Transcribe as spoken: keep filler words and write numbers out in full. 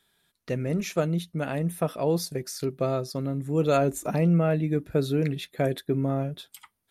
Der Mensch war nicht mehr einfach auswechselbar, sondern wurde als einmalige Persönlichkeit gemalt.